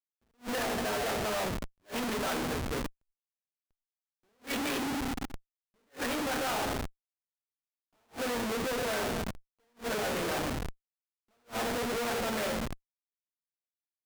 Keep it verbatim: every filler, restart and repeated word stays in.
नहीं निकाल सकते, नहीं पता मुझे चला देगा। आपको समय